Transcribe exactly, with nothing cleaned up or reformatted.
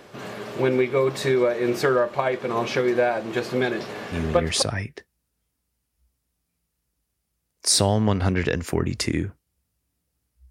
when we go to uh, insert our pipe, and I'll show you that in just a minute. In but your sight. Psalm one hundred forty-two.